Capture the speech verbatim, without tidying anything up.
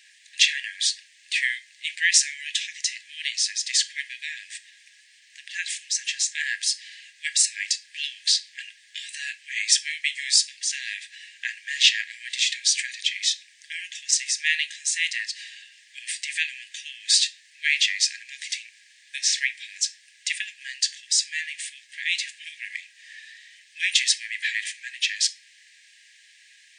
channels to increase our targeted audiences descriptive of the platforms such as apps, website, blogs, and other ways will be used to observe and measure our digital strategies. Our cost is mainly consisted of development cost, wages, and marketing. Those three parts. Development costs mainly for creative programming. Wages will be paid for managers.